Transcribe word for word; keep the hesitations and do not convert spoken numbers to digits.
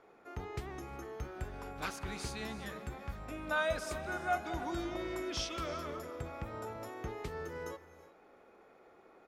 Воскресенье на эстраду вышел,